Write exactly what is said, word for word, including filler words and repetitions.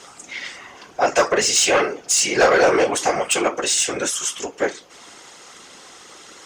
Alta precisión, sí, la verdad me gusta mucho la precisión de estos troopers.